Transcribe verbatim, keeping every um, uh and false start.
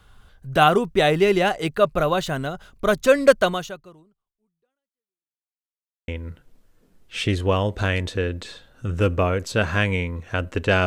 दारू प्यायलेल्या एका प्रवाशानं प्रचंड तमाशा करून She's well painted. The boats are hanging at the davits.